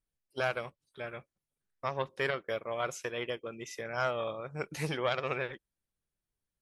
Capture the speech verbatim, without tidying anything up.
Claro, claro. Más bostero que robarse el aire acondicionado del lugar donde...